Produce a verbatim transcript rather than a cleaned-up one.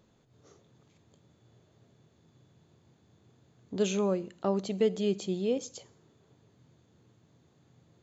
джой а у тебя дети есть